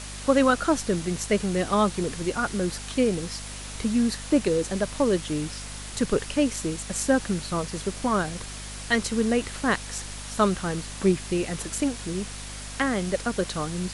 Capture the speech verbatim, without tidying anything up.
for they were accustomed in stating their argument with the utmost clearness to use figures and apologies, to put cases as circumstances required, and to relate facts, sometimes briefly and succinctly, and at other times